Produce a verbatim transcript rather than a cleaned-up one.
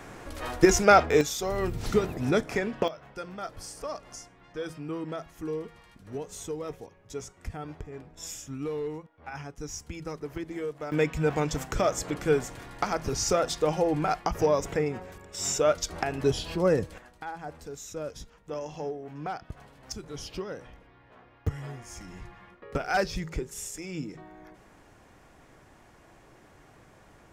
This map is so good looking, but the map sucks. There's no map flow whatsoever. Just camping slow. I had to speed up the video by making a bunch of cuts because I had to search the whole map. I thought I was playing search and destroy. I had to search the whole map to destroy. Crazy. But as you could see,